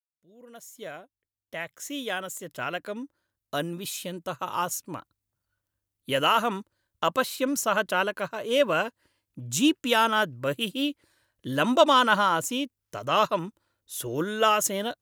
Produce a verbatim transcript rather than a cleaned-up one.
पूर्णस्य ट्याक्सीयानस्य चालकम् अन्विष्यन्तः आस्म, यदाहम् अपश्यं सः चालकः एव जीप् यानात् बहिः लम्बमानः आसीत् तदाहं सोल्लासेन